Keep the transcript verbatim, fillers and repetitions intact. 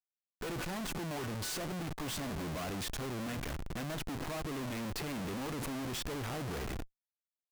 It accounts for more than seventy percent of your body's total makeup, and must be properly maintained in order for you to stay hydrated.